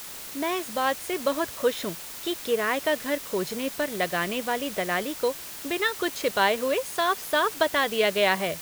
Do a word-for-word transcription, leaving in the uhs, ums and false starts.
मैं इस बात से बहुत खुश हूँ कि किराए का घर खोजने पर लगाने वाली दलाली को बिना कुछ छिपाए हुए साफ साफ बता दिया गया है।